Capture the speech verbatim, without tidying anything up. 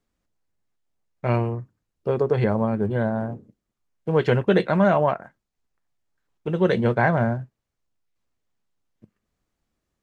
Ờ, tôi tôi tôi hiểu mà, kiểu như là cái môi trường nó quyết định lắm á ông ạ, nó quyết định nhiều cái mà.